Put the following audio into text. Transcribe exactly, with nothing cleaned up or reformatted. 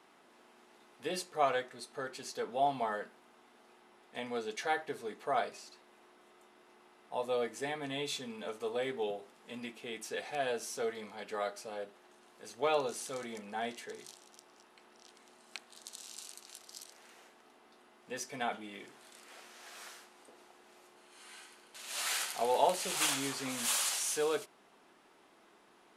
This product was purchased at Walmart and was attractively priced, although examination of the label indicates it has sodium hydroxide as well as sodium nitrate. This cannot be used. I will also be using silicone